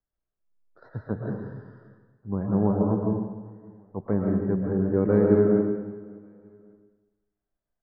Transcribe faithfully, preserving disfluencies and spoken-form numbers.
Bueno, bueno, lo pendiente, pues yo le,